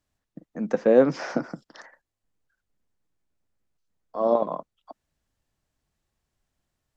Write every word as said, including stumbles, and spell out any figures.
انت فاهم. اه